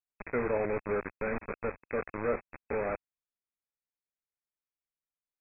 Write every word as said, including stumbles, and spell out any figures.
coat all over everything, so I have to start to rest before I